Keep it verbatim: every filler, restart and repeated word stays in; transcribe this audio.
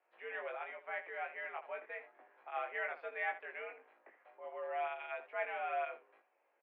Junior with Audio Factory out here in La Puente, uh, here on a Sunday afternoon, where we're uh, trying to